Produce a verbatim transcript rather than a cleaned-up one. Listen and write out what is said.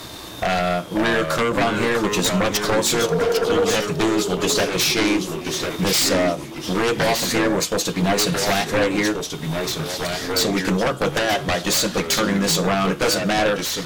uh, rear curve on here, which is much closer. What we'll have to do is we'll just have to shave this uh, rib off of here. We're supposed to be nice and flat right here. So we can work with that by just simply turning this around. It doesn't matter